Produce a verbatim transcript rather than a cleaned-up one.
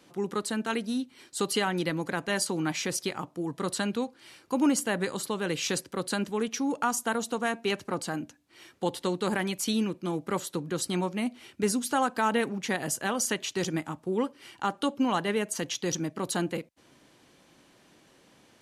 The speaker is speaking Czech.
půl procenta lidí, sociální demokraté jsou na šest celá pět procenta, komunisté by oslovili šest procent voličů a starostové pět procent. Pod touto hranicí nutnou pro vstup do sněmovny by zůstala K D U Č S L se čtyřmi a půl a TOP nula devět se čtyřmi procenty.